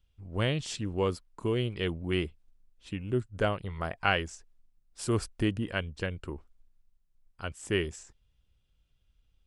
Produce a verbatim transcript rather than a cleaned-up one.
When she was going away, she looked down in my eyes, so steady and gentle, and says,